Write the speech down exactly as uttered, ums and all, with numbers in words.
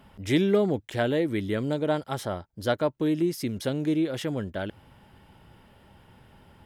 जिल्लो मुख्यालय विल्यमनगरांत आसा, जाका पयलीं सिमसंगिरी अशें म्हण्टाले.